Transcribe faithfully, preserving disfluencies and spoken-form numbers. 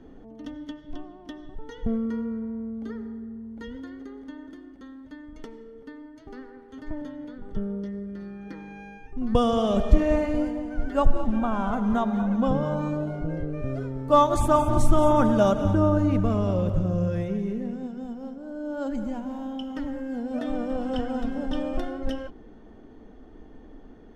Bờ tre góc mà nằm mơ, con sông xô lệch đôi bờ thời gian.